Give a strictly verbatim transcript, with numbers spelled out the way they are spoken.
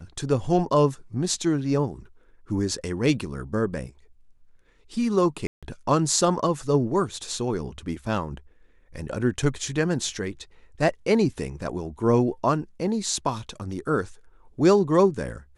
to the home of Mister Leon, who is a regular Burbank. He located on some of the worst soil to be found and undertook to demonstrate that anything that will grow on any spot on the earth will grow there